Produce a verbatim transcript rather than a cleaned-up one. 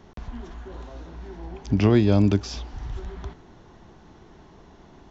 джой яндекс